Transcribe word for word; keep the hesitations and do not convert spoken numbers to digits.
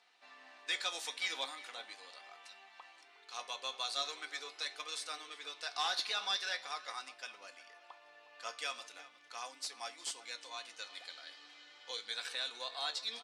देखा वो फकीर वहां खड़ा भी रो रहा था। कहा बाबा बाजारों में भी रोता है, कब्रिस्तानों में भी रोता है, आज क्या माजरा है? कहा कहानी कल वाली है। कहा क्या मतलब? कहा उनसे मायूस हो गया तो आज इधर निकल आए और मेरा ख्याल हुआ आज इन